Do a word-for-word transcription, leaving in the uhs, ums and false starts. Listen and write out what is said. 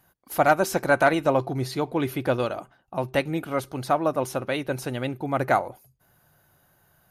Farà de secretari de la Comissió Qualificadora, el tècnic responsable del Servei d'Ensenyament Comarcal.